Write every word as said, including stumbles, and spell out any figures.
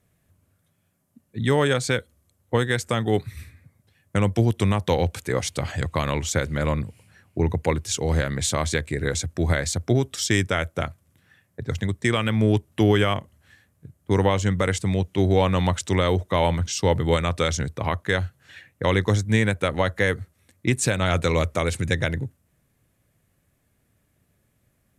Joo, ja se oikeastaan kun meillä on puhuttu NATO-optiosta, joka on ollut se, että meillä on ulkopoliittisissa ohjelmissa, asiakirjoissa, puheissa puhuttu siitä, että, että jos niin kuin tilanne muuttuu ja turvallisuusympäristö muuttuu huonommaksi, tulee uhkaavammaksi, Suomi voi NATO-jäsenyyttä hakea. Ja oliko se niin, että vaikka ei itse en ajatellut, että tämä olisi mitenkään niin kuin